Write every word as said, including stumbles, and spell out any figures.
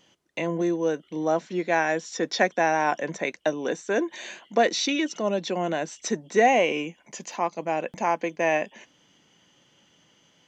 and we would love for you guys to check that out and take a listen. But she is going to join us today to talk about a topic that